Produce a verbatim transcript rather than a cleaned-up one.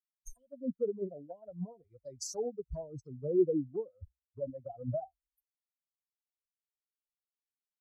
probably could have made a lot of money if they'd sold the cars the way they were when they got them back.